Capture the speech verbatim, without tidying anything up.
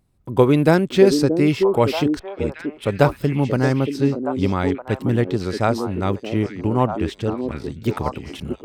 گوونٛداہن چھےٚ ستیش کوشِک ہیتھ ژۄدہ فِلمہٕ بناومژٕ، یِم آیہِ پٔتمہِ لٹہِ زٕساس نوَ چہِ ڈو ناٹ ڈِسٹٔرب منٛز اِکہٕ وٹہٕ وُچھنہٕ۔